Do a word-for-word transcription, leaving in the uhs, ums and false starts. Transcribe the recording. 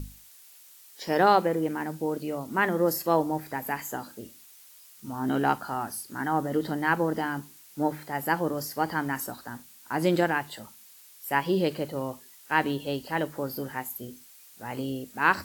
چرا آبروی منو بردی و منو رسوا و مفتضح ساختی؟ مانولاکاس، من آبروتو نبردم، مفتضح و رسواتم نساختم. از اینجا رد شو. صحیحه که تو قوی هیکل و پرزور هستی، ولی بخت